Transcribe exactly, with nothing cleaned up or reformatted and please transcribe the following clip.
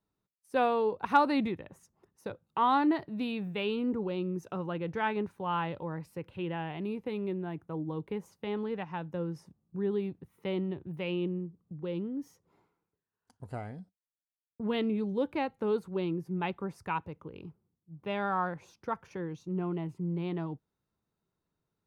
So how they do this. So on the veined wings of like a dragonfly or a cicada, anything in like the locust family that have those really thin vein wings. Okay. When you look at those wings microscopically, there are structures known as nano